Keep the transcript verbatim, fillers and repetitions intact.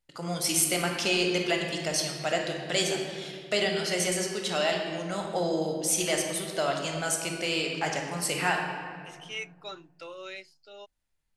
como un sistema que, de planificación para tu empresa, pero no sé si has escuchado de alguno o si le has consultado a alguien más que te haya aconsejado. Es que con todo esto